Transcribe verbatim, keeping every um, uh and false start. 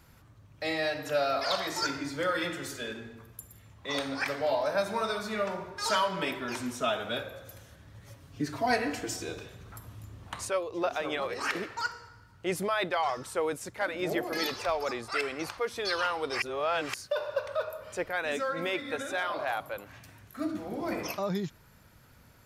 And uh, obviously he's very interested in the ball. It has one of those, you know, sound makers inside of it. He's quite interested. So, uh, you know, he, he's my dog, so it's kind of easier for me to tell what he's doing. He's pushing it around with his ones to kind of make the sound happen. Good boy. Oh, he's